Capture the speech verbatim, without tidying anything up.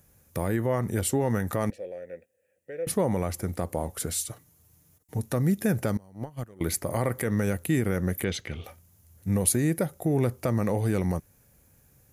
Taivaan ja Suomen kansalainen meidän suomalaisten tapauksessa. Mutta miten tämä on mahdollista arkemme ja kiireemme keskellä? No siitä kuulet tämän ohjelman